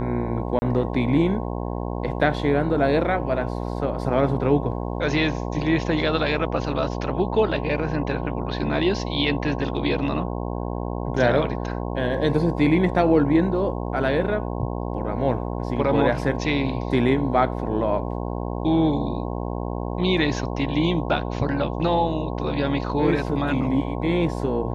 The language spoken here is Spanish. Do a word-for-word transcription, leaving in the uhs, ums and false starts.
cuando Tilín está llegando a la guerra para so- salvar a su trabuco. Así es, Tilín está llegando a la guerra para salvar a su trabuco. La guerra es entre revolucionarios y entes del gobierno, ¿no? Claro. Ahorita. Eh, entonces Tilín está volviendo a la guerra por amor. Así por que amor, podría ser sí. Tilín Back for Love. Uh, mira eso, Tilín Back for Love. No, todavía mejor, eso, hermano. Tilín, eso.